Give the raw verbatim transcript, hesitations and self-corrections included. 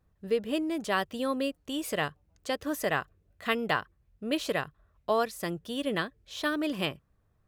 विभिन्न जातियों में तीसरा, चथुसरा, खंडा, मिश्रा और संकीरना शामिल हैं।